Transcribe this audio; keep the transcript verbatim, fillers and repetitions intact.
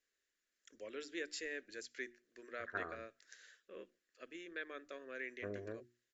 bowlers भी अच्छे हैं, जसप्रीत बुमराह आपने कहा, तो अभी मैं मानता हूँ हमारे इंडियन टीम को